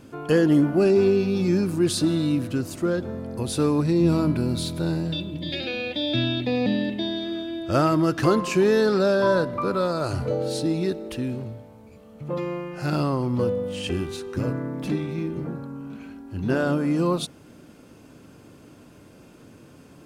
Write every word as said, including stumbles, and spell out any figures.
Anyway, you've received a threat, or so he understands. I'm a country lad, but I see it too, how much it's got to you, and now you're